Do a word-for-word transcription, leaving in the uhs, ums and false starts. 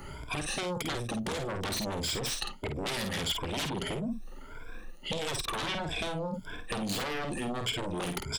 I think if the devil doesn't exist, but man has created him, he has created him in his own image and likeness.